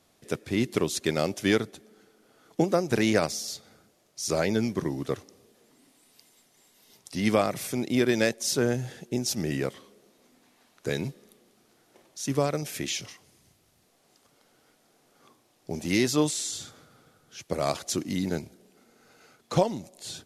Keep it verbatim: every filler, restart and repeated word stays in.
der Petrus genannt wird, und Andreas, seinen Bruder. Die warfen ihre Netze ins Meer, denn sie waren Fischer. Und Jesus sprach zu ihnen: Kommt